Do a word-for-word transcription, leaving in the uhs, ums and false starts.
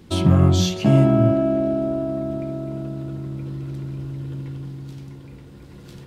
my skin.